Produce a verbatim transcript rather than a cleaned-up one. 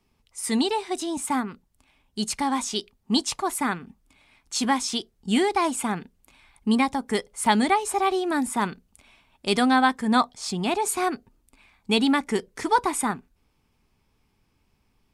すみれ夫人さん、市川市みちこさん、千葉市雄大さん、港区侍サラリーマンさん、江戸川区のしげるさん、練馬区久保田さん。